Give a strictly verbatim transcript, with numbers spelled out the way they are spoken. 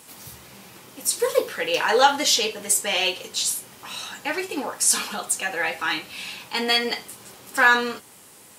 it's really pretty. I love the shape of this bag. It's just, oh, everything works so well together, I find. And then from